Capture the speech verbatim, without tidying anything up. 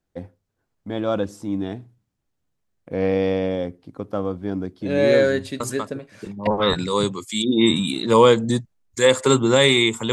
Melhor assim, né? É, o que que eu tava vendo aqui É، eu ia mesmo? te dizer também. اللي هو اللي هو يبقى فيه اللي هو ده ده اختلاط بداية يخليه